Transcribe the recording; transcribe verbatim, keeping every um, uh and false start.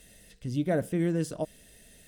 because you got to figure this all